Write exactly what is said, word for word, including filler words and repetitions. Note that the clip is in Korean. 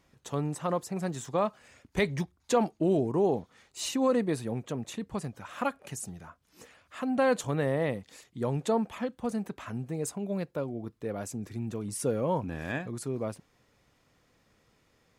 전 산업 생산지수가 백육 점 오로 시월에 비해서 영 점 칠 퍼센트 하락했습니다. 한 달 전에 영 점 팔 퍼센트 반등에 성공했다고 그때 말씀드린 적이 있어요. 네. 여기서 말씀